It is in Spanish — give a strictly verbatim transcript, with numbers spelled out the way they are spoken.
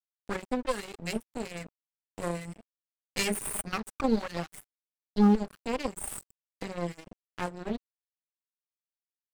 por ejemplo, de, de este, eh, es más como las mujeres eh, adultas